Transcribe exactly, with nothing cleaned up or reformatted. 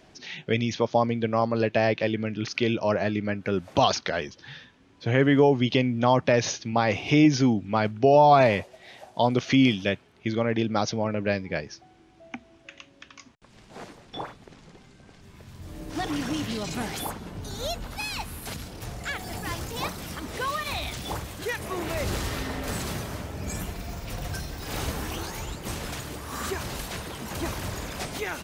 when he's performing the normal attack, elemental skill, or elemental burst, guys. So here we go. We can now test my Heizou, my boy, on the field. That he's gonna deal massive amount of damage, guys. Let me read you a verse. Eat this! At the right tip, I'm going in! Get moving! Yeah. Yeah. Yeah.